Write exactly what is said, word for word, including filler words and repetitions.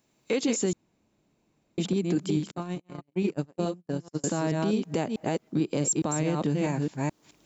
It is a duty to define and reaffirm the society that we aspire to have.